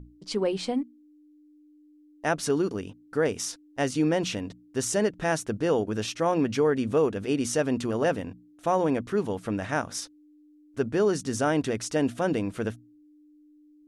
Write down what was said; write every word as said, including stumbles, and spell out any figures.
situation? Absolutely, Grace. As you mentioned, the Senate passed the bill with a strong majority vote of eighty-seven to eleven, following approval from the House. The bill is designed to extend funding for the